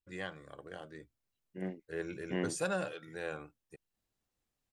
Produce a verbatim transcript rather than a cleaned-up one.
دي يعني عربيه عاديه. مم. ال... ال... مم. بس انا ال...